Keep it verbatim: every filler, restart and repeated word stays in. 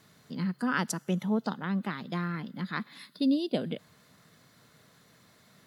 นะคะก็อาจจะเป็นโทษต่อร่างกายได้นะคะทีนี้เดี๋ยว